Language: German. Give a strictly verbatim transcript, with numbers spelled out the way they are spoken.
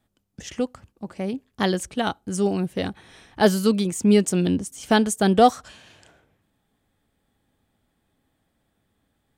Schluck, okay, alles klar, so ungefähr. Also so ging es mir zumindest. Ich fand es dann doch